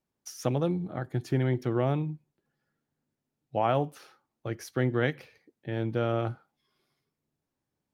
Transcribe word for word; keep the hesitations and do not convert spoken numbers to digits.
some of them are continuing to run wild, like spring break, and uh,